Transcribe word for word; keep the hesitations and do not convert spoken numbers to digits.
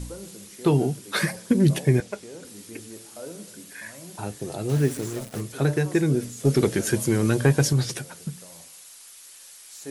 どうみたいな。あ、その、あのですよね。あの、空手やってるんです。とかっていう説明を何回かしました。